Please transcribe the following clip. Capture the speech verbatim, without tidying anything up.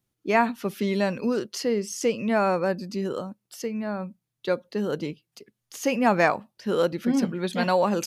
Ja, for filan ud til senior, hvad er det, de hedder? Seniorjob, det hedder de ikke. Seniorerhverv hedder de for eksempel, mm, hvis man ja. er over halvtreds.